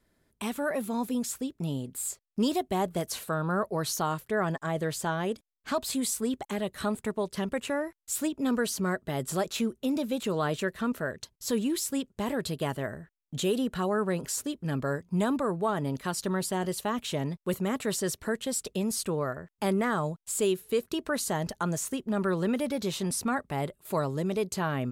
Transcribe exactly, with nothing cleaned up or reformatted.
Ever-evolving sleep needs. Need a bed that's firmer or softer on either side? Helps you sleep at a comfortable temperature? Sleep Number Smart Beds let you individualize your comfort, so you sleep better together. J D Power ranks Sleep Number number one in customer satisfaction with mattresses purchased in-store. And now, save fifty percent on the Sleep Number Limited Edition Smart Bed for a limited time.